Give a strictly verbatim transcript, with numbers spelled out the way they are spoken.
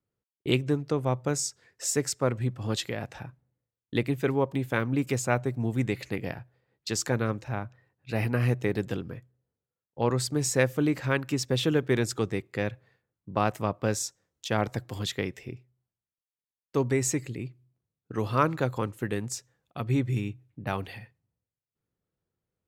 एक दिन तो वापस सिक्स पर भी पहुंच गया था, लेकिन फिर वो अपनी फैमिली के साथ एक मूवी देखने गया जिसका नाम था रहना है तेरे दिल में। और उसमें सैफ अली खान की स्पेशल अपीयरेंस को देखकर बात वापस चार तक पहुंच गई थी। तो बेसिकली रूहान का कॉन्फिडेंस अभी भी डाउन है।